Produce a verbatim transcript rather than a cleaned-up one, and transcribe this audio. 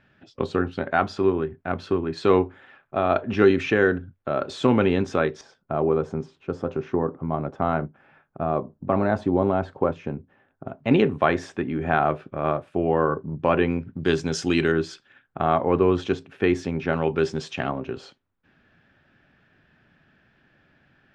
So circumstance, absolutely, absolutely. So, uh, Joe, you've shared uh, so many insights uh, with us in just such a short amount of time. Uh, but I'm going to ask you one last question. Uh, any advice that you have uh, for budding business leaders uh, or those just facing general business challenges?